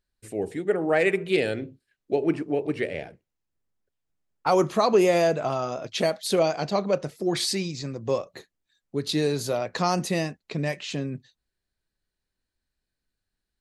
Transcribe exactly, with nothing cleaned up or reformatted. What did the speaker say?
for. If you were going to write it again, what would you what would you add? I would probably add uh, a chapter. So I, I talk about the four C's in the book, which is uh, content, connection,